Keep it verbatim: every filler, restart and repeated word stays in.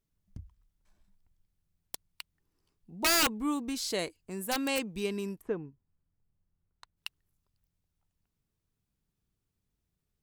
Ball blue bi hyɛ nzama ebien ntam.